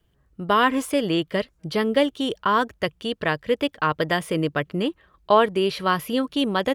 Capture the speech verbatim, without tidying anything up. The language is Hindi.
बाढ़ से लेकर जंगल की आग तक की प्राकृतिक आपदा से निपटने और देशवासियों की मदद